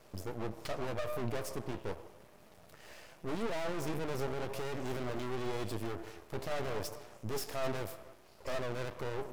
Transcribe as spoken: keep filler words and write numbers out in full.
that would, would our food gets to people. Were you always, even as a little kid, even when you were the age of your protagonist, this kind of analytical,